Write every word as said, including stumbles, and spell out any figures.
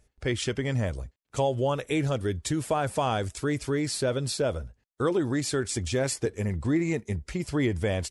Pay shipping and handling. Call one eight hundred two five five three three seven seven. Early research suggests that an ingredient in P three Advanced